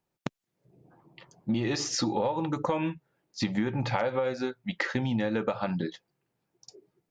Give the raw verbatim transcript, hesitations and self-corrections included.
Mir ist zu Ohren gekommen, sie würden teilweise wie Kriminelle behandelt.